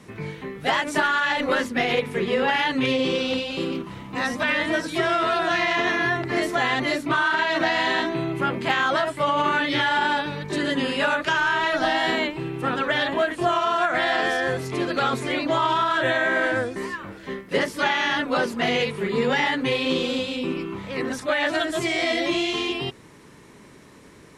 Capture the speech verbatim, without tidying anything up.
That sign was made for you and me. This land is your land, this land is my land. From California to the New York Island, from the redwood forest to the Gulf Stream waters. This land was made for you and me. In the squares of the city,